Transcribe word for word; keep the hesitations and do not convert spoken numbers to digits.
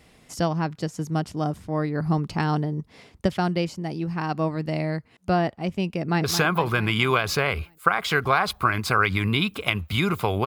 still have just as much love for your hometown and the foundation that you have over there. But I think it might... Assembled might, might, in the U S A, Fraxure glass prints are a unique and beautiful way